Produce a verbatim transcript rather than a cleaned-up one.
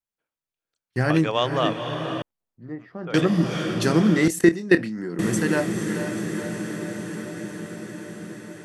Yani Aga valla ne, şu an söyle. canım canımın ne istediğini de bilmiyorum. Mesela